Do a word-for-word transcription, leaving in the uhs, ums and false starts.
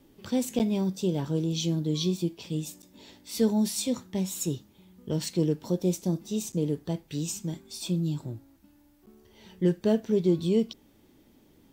presque anéanti la religion de Jésus-Christ, seront surpassés lorsque le protestantisme et le papisme s'uniront. Le peuple de Dieu